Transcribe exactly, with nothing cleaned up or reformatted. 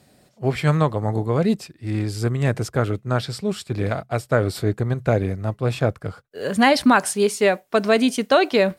В общем, я много могу говорить, и за меня это скажут наши слушатели, оставив свои комментарии на площадках. Знаешь, Макс, если подводить итоги,